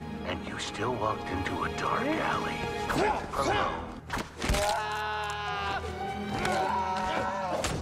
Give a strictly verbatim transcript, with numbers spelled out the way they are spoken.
And you still walked into a dark alley. Alone.